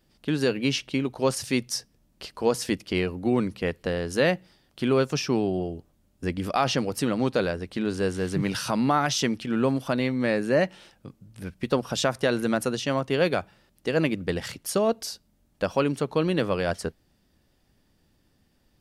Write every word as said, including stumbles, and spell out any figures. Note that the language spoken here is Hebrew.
כאילו זה הרגיש כאילו קרוספיט, קרוספיט כארגון, כזה, כאילו איפשהו, זה גבעה שהם רוצים למות עליה, זה כאילו זה, זה, זה מלחמה שהם כאילו לא מוכנים זה, ופתאום חשבתי על זה מהצד השני, אמרתי, רגע, תראה נגיד בלחיצות, אתה יכול למצוא כל מיני וריאציות.